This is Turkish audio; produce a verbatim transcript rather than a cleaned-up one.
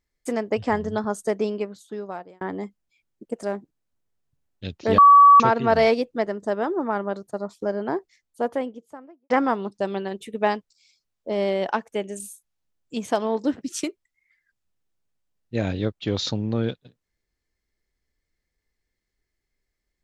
İkisinin de kendine has dediğin gibi suyu var yani. İki taraf. Evet Ben ya, çok iyi. Marmara'ya gitmedim tabii ama Marmara taraflarına. Zaten gitsem de giremem muhtemelen. Çünkü ben e, Akdeniz insan olduğum için. Ya yok, yosunlu